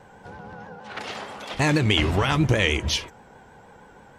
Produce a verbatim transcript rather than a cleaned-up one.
Enemy rampage.